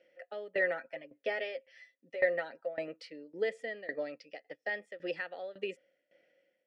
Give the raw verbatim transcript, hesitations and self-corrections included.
oh, they're not going to get it. They're not going to listen. They're going to get defensive. We have all of these